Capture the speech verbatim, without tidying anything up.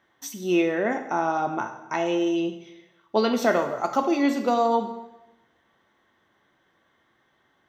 This year, um, I well, let me start over. A couple years ago,